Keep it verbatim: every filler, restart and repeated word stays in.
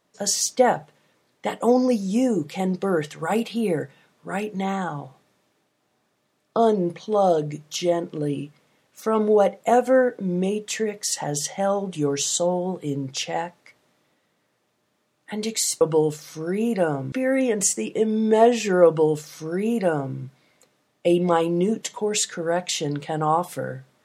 a step that only you can birth right here, right now. Unplug gently from whatever matrix has held your soul in check and experience freedom. Experience the immeasurable freedom a minute course correction can offer.